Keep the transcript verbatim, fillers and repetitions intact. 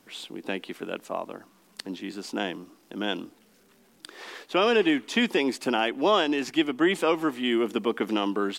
We thank you for that, Father. In Jesus' name, amen. So I'm going to do two things tonight. One is give a brief overview of the book of Numbers.